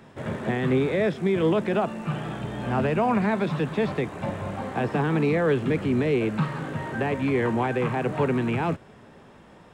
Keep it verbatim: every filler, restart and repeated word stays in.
And he asked me to look it up. Now, they don't have a statistic as to how many errors Mickey made that year and why they had to put him in the outfield.